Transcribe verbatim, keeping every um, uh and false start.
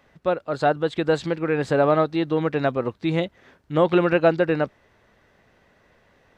पर और सात बज के दस मिनट को ट्रेन से रवाना होती है। दो मिनट ट्रेन पर रुकती हैं। नौ किलोमीटर का अंतर ट्रेन